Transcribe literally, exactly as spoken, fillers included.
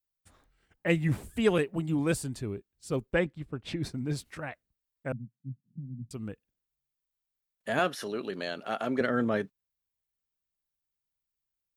and you feel it when you listen to it. So thank you for choosing this track. Submit. Absolutely, man. I- I'm gonna earn my